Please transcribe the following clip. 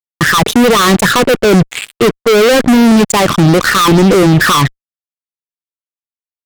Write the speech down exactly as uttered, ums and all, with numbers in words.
นะคะที่ร้านจะเข้าไปเป็นอีกตัวเลือกนึงในใจของลูกค้านั่นเองค่ะ